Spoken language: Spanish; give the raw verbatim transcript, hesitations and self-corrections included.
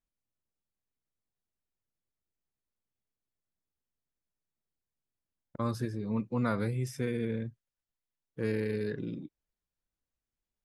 No, sí, sí, un- una vez hice, eh, el-